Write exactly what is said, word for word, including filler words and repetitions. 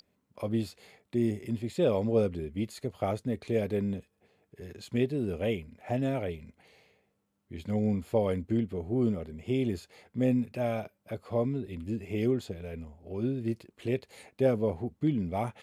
Og hvis det inficerede område er blevet hvidt, skal præsten erklære den øh, smittede ren. Han er ren. Hvis nogen får en byld på huden, og den heles, men der er kommet en hvid hævelse eller en rød-hvid plet, der hvor bylden var,